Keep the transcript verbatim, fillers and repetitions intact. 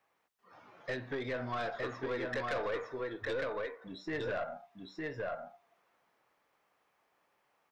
Elle peut également être Elle fourrée de cacahuètes, fourrée de cacahuètes, de sésame, de sésame.